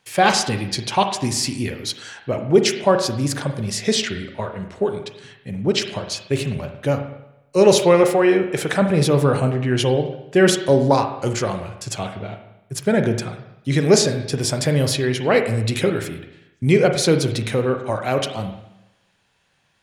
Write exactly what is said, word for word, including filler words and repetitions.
fascinating to talk to these C E Os about which parts of these companies' history are important and which parts they can let go. A little spoiler for you, if a company is over one hundred years old, there's a lot of drama to talk about. It's been a good time. You can listen to the Centennial series right in the Decoder feed. New episodes of Decoder are out on